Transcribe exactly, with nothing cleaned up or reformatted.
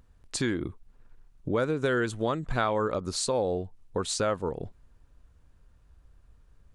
two. Whether there is one power of the soul or several.